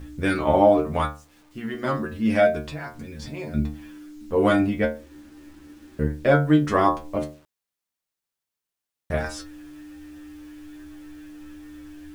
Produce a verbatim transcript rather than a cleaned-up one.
Then all at once, he remembered he had the tap in his hand, but when he got every drop of task,